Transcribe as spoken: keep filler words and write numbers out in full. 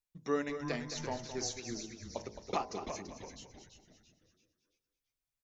Burning tanks from his view of the battlefield.